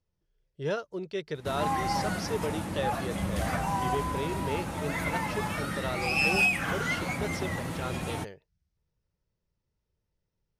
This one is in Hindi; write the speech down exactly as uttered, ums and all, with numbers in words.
यह उनके किरदार की सबसे बड़ी कैफ़ियत है कि वे प्रेम में इन अनक्षित अंतरालों को बड़ी शिद्दत से पहचानते हैं।